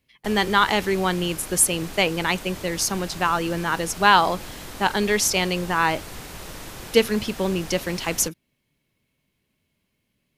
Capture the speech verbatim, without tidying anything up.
and that not everyone needs the same thing. And I think there's so much value in that as well, that understanding that different people need different types of